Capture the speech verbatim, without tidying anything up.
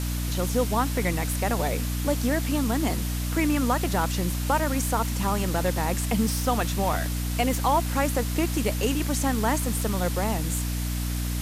essentials you'll want for your next getaway, like European linen, premium luggage options, buttery soft Italian leather bags, and so much more. And is all priced at fifty to eighty percent less than similar brands.